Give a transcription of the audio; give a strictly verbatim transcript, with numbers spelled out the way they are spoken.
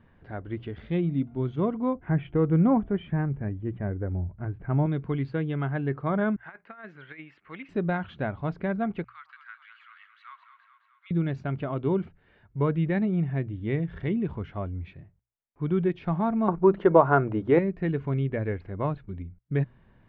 تبریک خیلی بزرگ و هشتاد و نه تا شمع تهیه کردم و از تمام پلیسای محل کارم، حتی از رئیس پلیس بخش درخواست کردم که کارت تبریک رو امضا کنه. میدونستم که آدولف با دیدن این هدیه خیلی خوشحال میشه. حدود چهار ماه بود که با همدیگه تلفنی در ارتباط بودیم. به